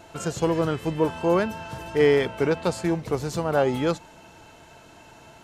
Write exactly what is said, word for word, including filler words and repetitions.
Solo con el fútbol joven, eh, pero esto ha sido un proceso maravilloso.